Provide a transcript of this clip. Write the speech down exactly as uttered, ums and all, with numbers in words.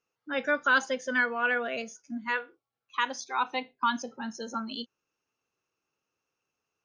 Microplastics in our waterways can have catastrophic consequences on the ecosystem.